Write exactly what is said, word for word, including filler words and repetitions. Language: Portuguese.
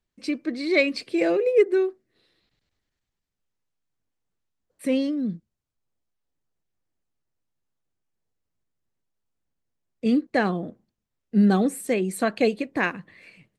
tipo de gente que eu lido. Sim. Então, não sei, só que aí que tá.